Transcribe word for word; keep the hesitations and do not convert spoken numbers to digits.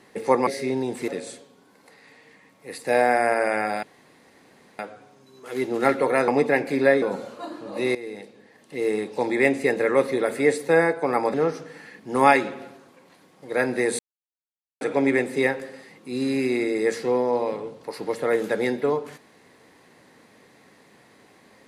de forma sin incidentes. Está habiendo un alto grado muy tranquila de eh, convivencia entre el ocio y la fiesta con la modernos. No hay grandes de convivencia y eso, por supuesto, el Ayuntamiento